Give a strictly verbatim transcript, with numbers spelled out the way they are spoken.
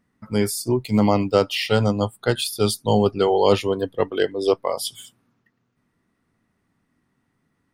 ссылки на мандат Шеннона в качестве основы для улаживания проблемы запасов.